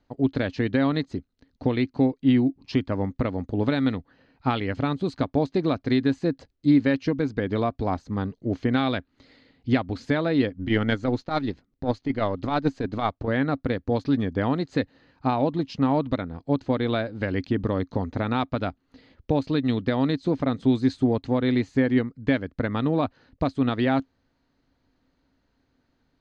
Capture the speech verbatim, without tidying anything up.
u trećoj deonici, koliko i u čitavom prvom poluvremenu, ali je Francuska postigla trideset i već obezbedila plasman u finale. Jabusele je bio nezaustavljiv, postigao dvadeset dva poena pre posljednje deonice, a odlična odbrana otvorila je veliki broj kontranapada. Posljednju deonicu Francuzi su otvorili serijom devet prema nula, pa su navijači